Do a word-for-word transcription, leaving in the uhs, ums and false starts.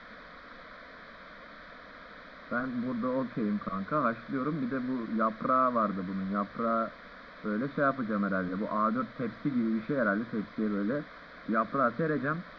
Ben burada okeyim kanka. Haşlıyorum. Bir de bu yaprağı vardı bunun. Yaprağı böyle şey yapacağım herhalde. Bu A dört tepsi gibi bir şey herhalde. Tepsiye böyle yaprağı sereceğim.